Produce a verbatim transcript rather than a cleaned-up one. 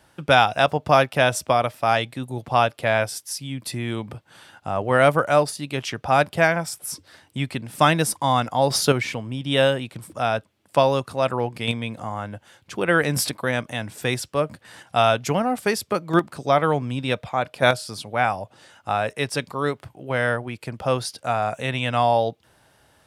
about Apple Podcasts, Spotify, Google Podcasts, YouTube, uh, wherever else you get your podcasts. You can find us on all social media. You can uh, follow Collateral Gaming on Twitter, Instagram, and Facebook. Uh, join our Facebook group, Collateral Media Podcast, as well. Uh, it's a group where we can post uh, any and all